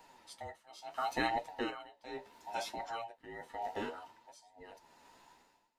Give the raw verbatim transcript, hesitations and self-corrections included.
Start from the second with the bear. This will drain the beer from the bear. This is weird.